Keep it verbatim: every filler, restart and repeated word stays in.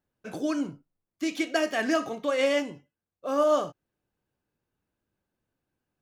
คุณที่คิดได้แต่เรื่องของตัวเอง เออ